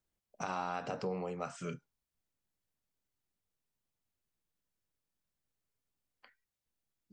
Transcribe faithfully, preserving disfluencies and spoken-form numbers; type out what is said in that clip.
ああ、だと思います。